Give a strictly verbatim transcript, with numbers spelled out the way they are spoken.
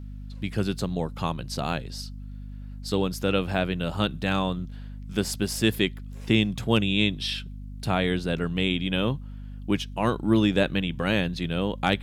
because it's a more common size. So instead of having to hunt down the specific thin twenty inch tires that are made, you know, which aren't really that many brands, you know, I